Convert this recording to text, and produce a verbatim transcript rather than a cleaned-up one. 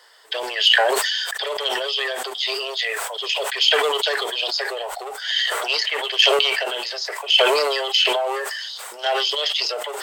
do mieszkań. Problem leży jakby gdzie indziej. Otóż od pierwszego lutego bieżącego roku Miejskie Wodociągi i Kanalizacja w Koszalinie nie otrzymały należności za to